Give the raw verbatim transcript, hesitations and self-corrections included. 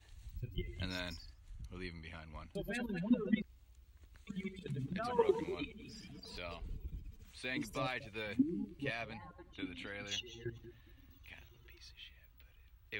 And then we're leaving behind one. It's a broken one. So, saying goodbye to the cabin, to the trailer. Kind of a piece of shit, but it,